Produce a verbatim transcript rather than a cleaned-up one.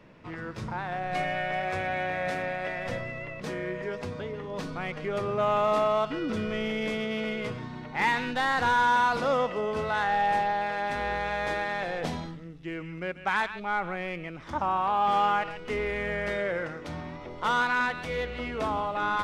Your past, do you still think you love me and that our love will last? Give me back my ringing heart, dear, and I give you all I